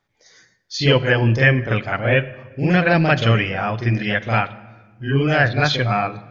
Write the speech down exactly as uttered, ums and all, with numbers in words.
Si ho preguntem pel carrer, una gran majoria ho tindria clar: l'una és nacional